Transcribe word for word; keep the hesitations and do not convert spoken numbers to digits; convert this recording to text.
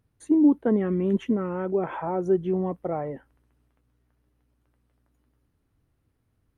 simultaneamente na água rasa de uma praia.